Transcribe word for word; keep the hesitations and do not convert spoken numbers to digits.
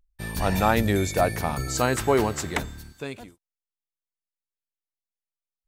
on nine news dot com. Science Boy, once again, thank you.